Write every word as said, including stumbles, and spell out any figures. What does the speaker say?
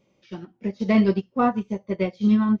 precedendo di quasi sette decimi